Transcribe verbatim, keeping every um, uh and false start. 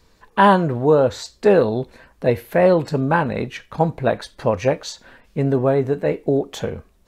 And worse still, they fail to manage complex projects in the way that they ought to.